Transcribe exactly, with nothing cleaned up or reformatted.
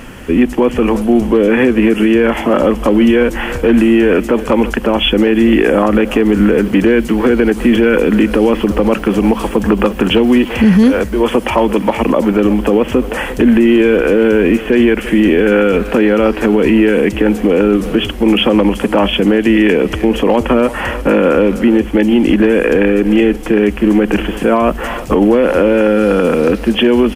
يتواصل هبوب هذه الرياح القوية اللي تبقى من القطاع الشمالي على كامل البلاد، وهذا نتيجة لتواصل تمركز المنخفض للضغط الجوي بوسط حوض البحر الأبيض المتوسط اللي يسير في طيارات هوائية كانت باش تكون إن شاء الله من القطاع الشمالي، تكون سرعتها بين ثمانين إلى مئة كيلومتر في الساعة وتتجاوز